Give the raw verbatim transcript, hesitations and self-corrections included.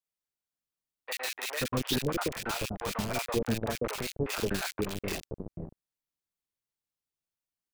En el primer Consejo Nacional fue nombrado precursor de la economía.